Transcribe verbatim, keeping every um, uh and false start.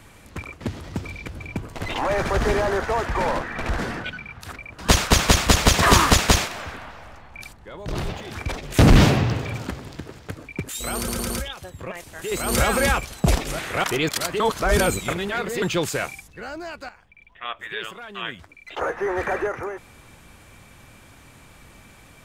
Мы потеряли точку. Кого подключить? Разряд! Разряд! Перестёк Тайрас! И меня закончился! Граната! Здесь раненый! Противник одерживает...